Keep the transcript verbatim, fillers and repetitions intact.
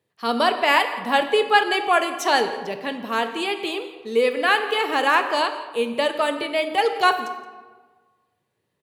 हमर पैर धरती पर नहि पड़ैत छल जखन भारतीय टीम लेबनानकेँ हरा कऽ इंटरकॉन्टिनेंटल कप